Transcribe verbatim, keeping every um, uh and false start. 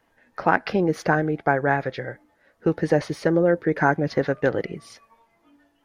Clock King is stymied by Ravager, who possesses similar precognitive abilities.